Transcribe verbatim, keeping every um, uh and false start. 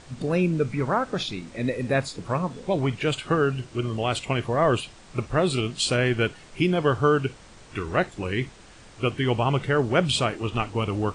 blame the bureaucracy, and, and that's the problem. Well, we just heard within the last twenty-four hours the president say that he never heard directly that the Obamacare website was not going to work